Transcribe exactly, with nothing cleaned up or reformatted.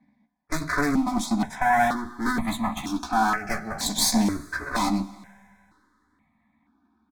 Eat clean most of the time, move as much as you can, get lots of sleep. Um,